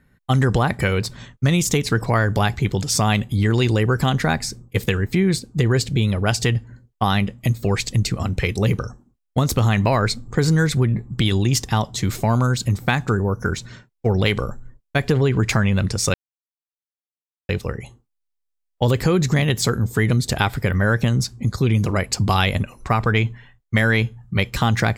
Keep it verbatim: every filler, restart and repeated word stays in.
Under black codes, many states required black people to sign yearly labor contracts. If they refused, they risked being arrested, fined, and forced into unpaid labor. Once behind bars, prisoners would be leased out to farmers and factory workers for labor, effectively returning them to slavery. While the codes granted certain freedoms to African Americans, including the right to buy and own property, marry, make contracts